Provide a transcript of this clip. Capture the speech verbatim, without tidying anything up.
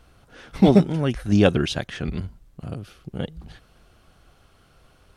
Well, like the other section of... Right?